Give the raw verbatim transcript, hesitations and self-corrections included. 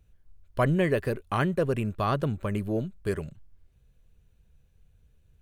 பண்ணழகர் ஆண்டவரின் பாதம் பணிவோம் பெரும்